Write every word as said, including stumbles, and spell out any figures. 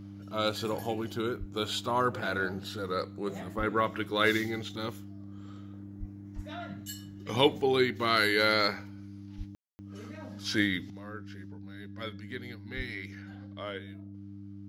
uh, so don't hold me to it, the star pattern setup with the fiber optic lighting and stuff. Hopefully by, uh, see, March, April, May, by the beginning of May, I